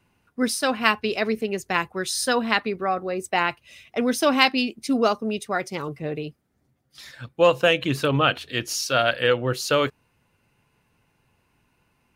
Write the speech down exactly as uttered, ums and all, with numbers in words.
We're so happy everything is back. We're so happy Broadway's back. And we're so happy to welcome you to our town, Cody. Well, thank you so much. It's uh, it, we're so